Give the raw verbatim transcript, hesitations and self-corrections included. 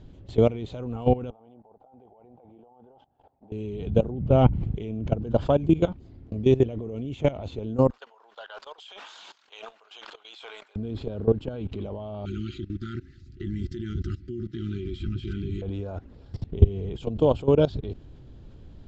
se va a realizar una obra también importante, cuarenta kilómetros de, de ruta en carpeta asfáltica, desde La Coronilla hacia el norte por ruta catorce, en un proyecto que hizo la Intendencia de Rocha y que la va a ejecutar el Ministerio de Transporte o la Dirección Nacional de Vialidad. Eh, son todas obras... Eh,